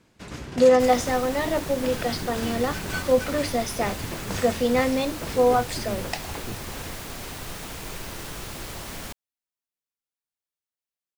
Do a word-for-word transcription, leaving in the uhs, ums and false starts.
Durant la Segona República Espanyola fou processat, però finalment fou absolt.